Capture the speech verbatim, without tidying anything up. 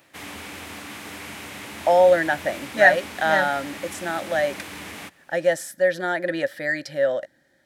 all or nothing, yeah. right? Yeah. Um, it's not like, I guess there's not going to be a fairy tale